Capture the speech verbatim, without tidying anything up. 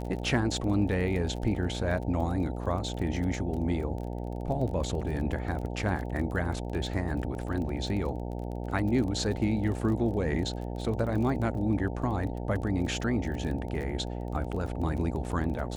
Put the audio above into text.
It chanced one day as Peter sat gnawing a crust his usual meal, Paul bustled in to have a chat and grasped his hand with friendly zeal. "I knew," said he, "your frugal ways, so that I might not wound your pride by bringing strangers in to gaze. I've left my legal friend outside.